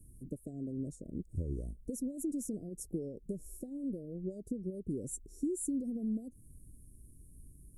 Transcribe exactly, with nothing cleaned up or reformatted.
the founding mission. Oh, yeah. This wasn't just an art school. The founder, Walter Gropius, he seemed to have a much